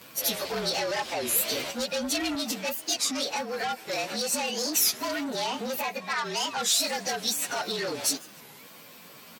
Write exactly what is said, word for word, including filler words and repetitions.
w Unii Europejskiej. Nie będziemy mieć bezpiecznej Europy, jeżeli wspólnie nie zadbamy o środowisko i ludzi.